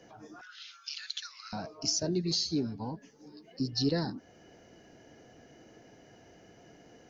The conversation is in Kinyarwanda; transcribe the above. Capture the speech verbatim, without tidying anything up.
iraryoha isa n'ibishyimbo igira